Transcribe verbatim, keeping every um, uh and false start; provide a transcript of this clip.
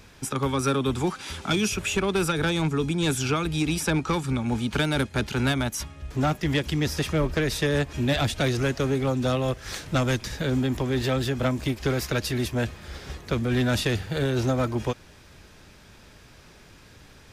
Stochowa zero do dwóch, a już w środę zagrają w Lubinie z Żalgirisem Kowno, mówi trener Petr Nemec. Na tym, w jakim jesteśmy okresie, nie aż tak źle to wyglądało. Nawet bym powiedział, że bramki, które straciliśmy, to byli nasze znowu głupoty.